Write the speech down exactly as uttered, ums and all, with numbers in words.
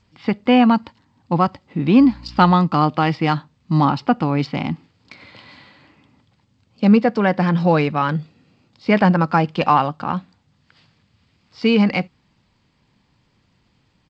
Itse teemat ovat hyvin samankaltaisia maasta toiseen. Ja mitä tulee tähän hoivaan? Sieltähän tämä kaikki alkaa. Siihen, että